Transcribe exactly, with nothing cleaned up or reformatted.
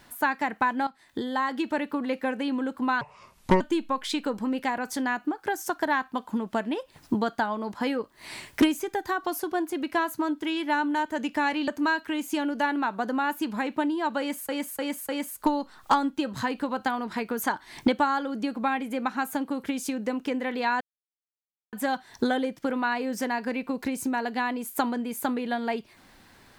साकार पार्न लागि परेको उल्लेख गर्दै मुलुकमा प्रतिपक्षीको भूमिका रचनात्मक र सकारात्मक हुनुपर्ने बताउनुभयो। कृषि तथा पशुपन्छी विकास मन्त्री रामनाथ अधिकारीले कृषि अनुदानमा बदमाशी भए पनि अब यस यस यस यसको अन्त्य भएको बताउनु भएको छ। नेपाल उद्योग वाणिज्य महासंघको कृषि उद्यम केन्द्रले आज ललितपुरमा आयोजना गरेको कृषिमा लगानी सम्बन्धी सम्मेलनलाई